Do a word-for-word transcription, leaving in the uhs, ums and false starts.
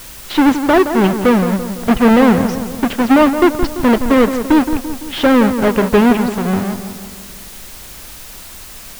She was frightfully thin, and her nose, which was more hooked than a parrot's beak, shone like a dangerous one.